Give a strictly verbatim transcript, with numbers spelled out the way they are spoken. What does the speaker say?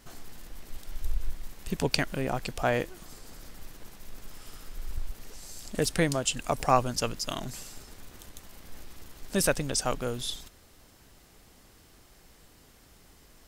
People can't really occupy it. It's pretty much a province of its own. At least I think that's how it goes.